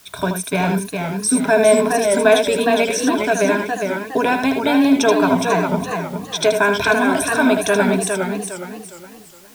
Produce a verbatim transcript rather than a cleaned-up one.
gekreuzt werden. Superman muss sich zum Beispiel gegen Lex Luthor wehren oder Batman den Joker aufhalten. Stefan Panner ist Comic-Journalist.